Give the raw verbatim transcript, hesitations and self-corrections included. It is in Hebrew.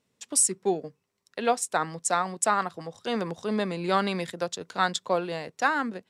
יש פה סיפור, לא סתם מוצר, מוצר אנחנו מוכרים, ומוכרים במיליונים יחידות של קראנץ' כל טעם,